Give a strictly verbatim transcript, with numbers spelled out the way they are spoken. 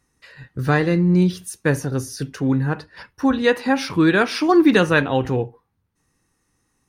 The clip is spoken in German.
Weil er nichts Besseres zu tun hat, poliert Herr Schröder schon wieder sein Auto.